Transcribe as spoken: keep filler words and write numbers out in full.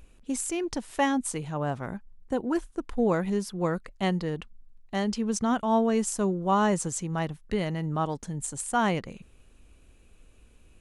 He seemed to fancy, however, that with the poor his work ended, and he was not always so wise as he might have been in Muddleton society.